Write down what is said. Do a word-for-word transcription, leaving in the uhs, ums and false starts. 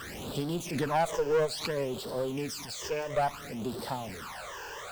He needs to get off the world stage, or he needs to stand up and be counted.